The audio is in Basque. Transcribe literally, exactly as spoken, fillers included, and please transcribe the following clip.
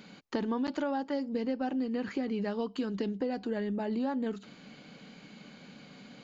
Termometro batek bere barne energiari dagokion tenperaturaren balioa neurtuko du.